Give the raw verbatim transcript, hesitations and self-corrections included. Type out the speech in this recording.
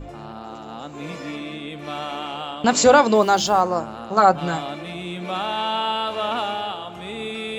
Она все равно нажала. Ладно.